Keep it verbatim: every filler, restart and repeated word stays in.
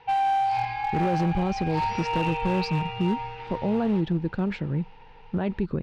It was impossible to disturb a person who, for all I knew to the contrary, might be going